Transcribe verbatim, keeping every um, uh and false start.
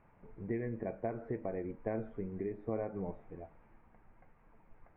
Deben tratarse para evitar su ingreso a la atmósfera.